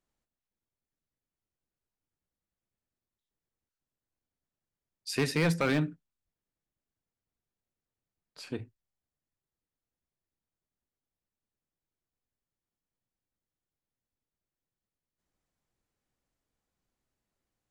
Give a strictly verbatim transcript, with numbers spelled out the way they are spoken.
Sí, sí, está bien. Sí.